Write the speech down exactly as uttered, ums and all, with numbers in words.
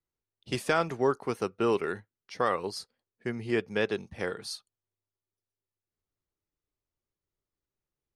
He found work with a builder, Charles, whom he had met in Paris.